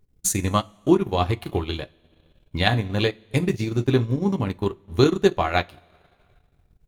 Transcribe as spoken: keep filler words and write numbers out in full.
Cinema ഒരു വഹയ്ക്ക് കൊള്ളില്ല. ഞാൻ ഇന്നലെ എന്റെ ജീവിതത്തിലെ മൂന്ന് മണിക്കൂർ വെറുതെ പാഴാക്കി.